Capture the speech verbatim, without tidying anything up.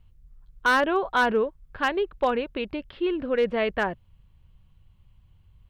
আরও আরও খানিক পরে পেটে খিল ধরে যায় তার।